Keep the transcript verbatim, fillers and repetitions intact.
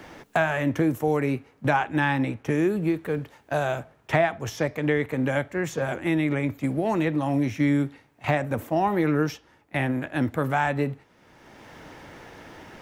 Uh, in two forty point ninety-two, you could uh, tap with secondary conductors uh, any length you wanted, as long as you had the formulas and, and provided